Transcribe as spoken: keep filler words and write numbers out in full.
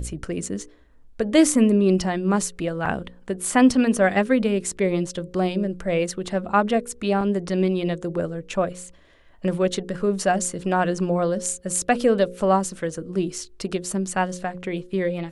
he pleases. But this, in the meantime, must be allowed, that sentiments are every day experienced of blame and praise which have objects beyond the dominion of the will or choice, and of which it behooves us, if not as moralists, as speculative philosophers at least, to give some satisfactory theory and